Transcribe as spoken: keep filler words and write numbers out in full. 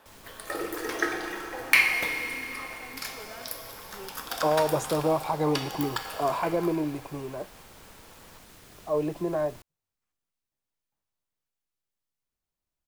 اه بستخدمها في حاجة من الاتنين، اه حاجة من الاتنين اه. او الاتنين عادي.